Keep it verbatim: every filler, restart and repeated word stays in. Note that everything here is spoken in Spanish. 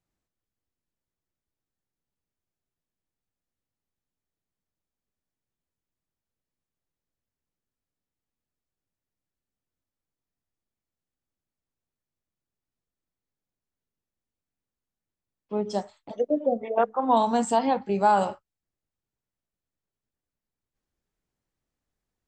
Pucha, entonces te envió como un mensaje al privado.